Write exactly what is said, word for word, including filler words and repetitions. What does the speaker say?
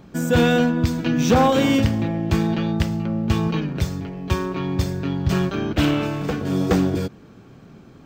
J'en ris.